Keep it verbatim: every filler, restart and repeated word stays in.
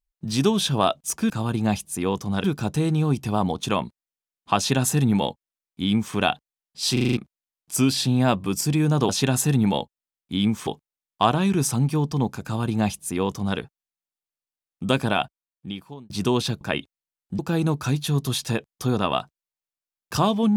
自動車は作る代わりが必要となる家庭においてはもちろん、走らせるにもインフラ、資、通信や物流などを走らせるにもインフォ、あらゆる産業との関わりが必要となる。だから日本自動車会、業界の会長としてトヨタはカーボン